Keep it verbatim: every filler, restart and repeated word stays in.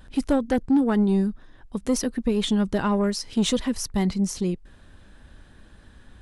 He thought that no one knew of this occupation of the hours he should have spent in sleep.